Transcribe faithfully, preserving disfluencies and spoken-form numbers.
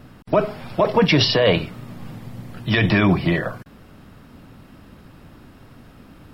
What, what would you say you do here?